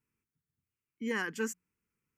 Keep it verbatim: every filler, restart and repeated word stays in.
Yeah, just